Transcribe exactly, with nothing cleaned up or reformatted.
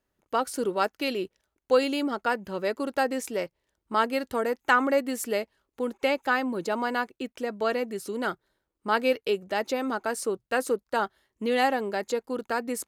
पाक सुरवात केली पयलीं म्हाका धवे कुर्ता दिसले मागीर थोडे तांबडे दिसले पूण ते कांय म्हज्या मनाक इतले बरे दिसूना मागीर एकदाचें म्हाका सोदता सोदता निळ्या रंगाचे कुर्ता दिस